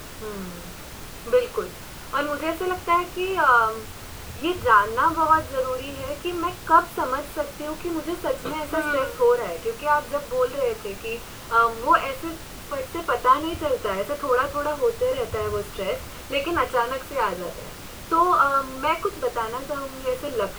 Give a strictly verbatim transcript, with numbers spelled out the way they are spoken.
हम्म, बिल्कुल। और मुझे ऐसा लगता है कि अ, ये जानना बहुत ज़रूरी है कि मैं कब समझ सकती हूँ कि मुझे सच में ऐसा स्ट्रेस हो रहा है, क्योंकि आप जब बोल रहे थे कि अ, वो ऐसे फट से पता नहीं चलता है, ऐसे थोड़ा थोड़ा होते रहता है वो स्ट्रेस, लेकिन अचानक से आ जाता है। तो अ, मैं कुछ बताना चाहूँगी ऐसे लक्षण